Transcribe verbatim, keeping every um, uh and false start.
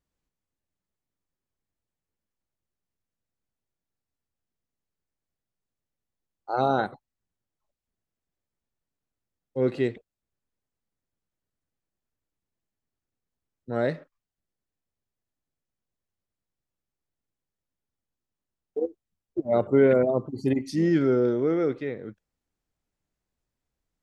Ah, ok. Ouais. Un peu, euh, un peu sélective. euh, ouais, ouais, ok.